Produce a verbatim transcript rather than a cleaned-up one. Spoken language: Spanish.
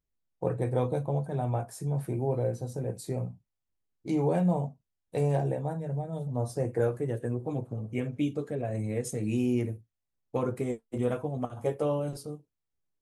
porque creo que es como que la máxima figura de esa selección. Y bueno, eh, Alemania, hermano, no sé, creo que ya tengo como que un tiempito que la dejé de seguir, porque yo era como más que todo eso.